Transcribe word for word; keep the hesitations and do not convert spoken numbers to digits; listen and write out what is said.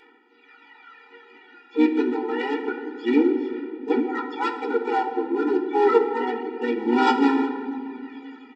Keeping the land of the Jews? We're not talking about the little total land that they live in.